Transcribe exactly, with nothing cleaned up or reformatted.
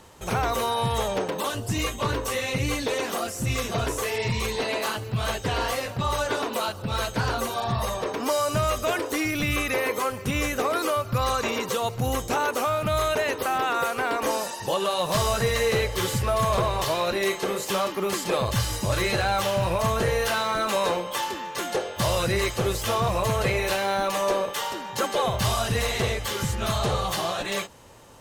থামো বঞ্চি বঞ্চেইলে হসি হসেইলে আত্মা যায় পরমাত্মা ধামো মন গণ্ঠিলি রে গণ্ঠি ধন করি জপুথা ধন রে তা নাম বল হরে কৃষ্ণ হরে কৃষ্ণ কৃষ্ণ হরে রাম হরে রাম হরে কৃষ্ণ হরে রাম জপ হরে কৃষ্ণ হরে